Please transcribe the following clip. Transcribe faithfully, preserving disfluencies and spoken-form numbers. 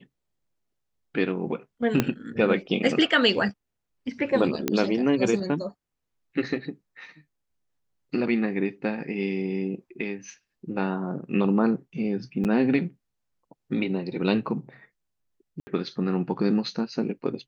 Pero bueno, Bueno, cada mm, quien, ¿no? explícame igual. Explícame Bueno, igual, por la si acaso. No se me vinagreta, antoja. la vinagreta eh, es la normal, es vinagre, vinagre blanco. Le puedes poner un poco de mostaza, le puedes